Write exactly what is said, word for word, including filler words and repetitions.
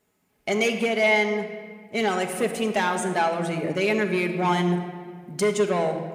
and they get in, you know, like fifteen thousand dollars a year. They interviewed one digital